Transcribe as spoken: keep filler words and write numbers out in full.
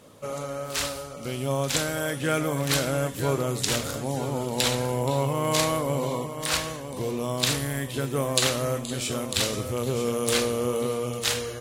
به یاد گلوی پر از زخمو گلامی که دارد میشن پرپر